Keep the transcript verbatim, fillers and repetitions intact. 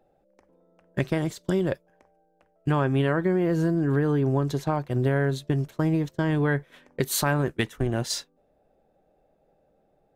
I can't explain it. No, I mean, Origami isn't really one to talk, and there's been plenty of time where it's silent between us.